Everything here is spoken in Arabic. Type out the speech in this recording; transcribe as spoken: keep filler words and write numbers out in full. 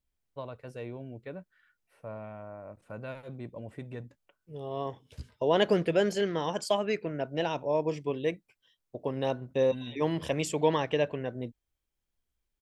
العضلة كذا يوم وكده. ف... فده بيبقى مفيد جدا. اه، هو انا كنت بنزل مع واحد صاحبي، كنا بنلعب اه بوش بول ليج، وكنا ب... مم. يوم خميس وجمعة كده كنا